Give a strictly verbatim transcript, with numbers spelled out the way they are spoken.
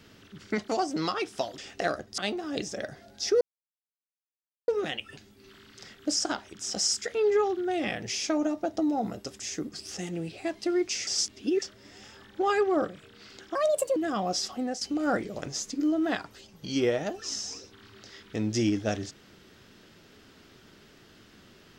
It wasn't my fault. There are nine guys there. Too many. Besides, a strange old man showed up at the moment of truth, and we had to reach Steve. Why worry? All I need to do now is find this Mario and steal the map. Yes? Indeed, that is...